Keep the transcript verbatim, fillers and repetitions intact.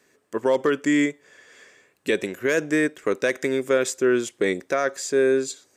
property, getting credit, protecting investors, paying taxes,